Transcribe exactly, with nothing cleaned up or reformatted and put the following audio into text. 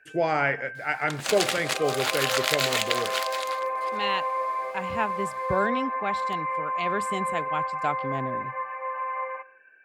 That's why I, I'm so thankful that they've become on board. Matt, I have this burning question for ever since I watched the documentary.